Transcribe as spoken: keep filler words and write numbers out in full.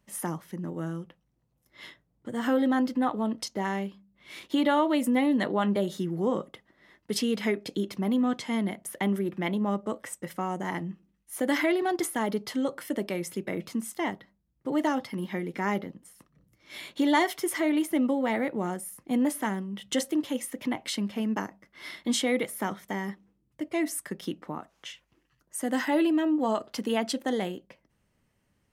self in the world. But the holy man did not want to die. He had always known that one day he would, but he had hoped to eat many more turnips and read many more books before then. So the holy man decided to look for the ghostly boat instead, but without any holy guidance. He left his holy symbol where it was, in the sand, just in case the connection came back and showed itself there. The ghosts could keep watch. So the holy man walked to the edge of the lake.